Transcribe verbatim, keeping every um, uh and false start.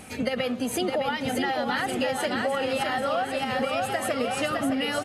de veinticinco años nada más, que es el goleador de esta selección.